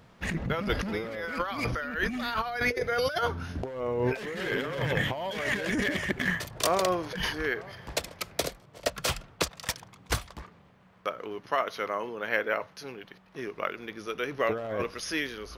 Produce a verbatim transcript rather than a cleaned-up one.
That's a clean ass route there. You know how hard he hit that left? Whoa. Yeah, hard. Oh shit. Thought with prop shot on, we would have had the opportunity. He was like them niggas up there. He brought right. all the precisions.